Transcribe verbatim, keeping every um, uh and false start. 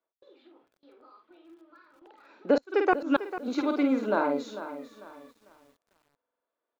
Да что ты так знаешь? Ничего ты не знаешь.